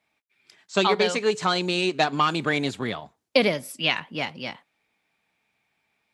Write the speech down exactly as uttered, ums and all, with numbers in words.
So Although, you're basically telling me that mommy brain is real. It is. Yeah, yeah, yeah.